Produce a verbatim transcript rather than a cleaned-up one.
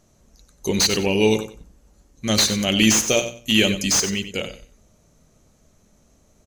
Conservador, nacionalista y antisemita.